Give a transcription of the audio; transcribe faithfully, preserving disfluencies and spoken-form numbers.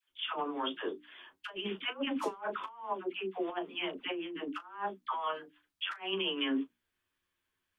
show them more soup. But he's taking a lot of calls of people wanting him, they his advice on training and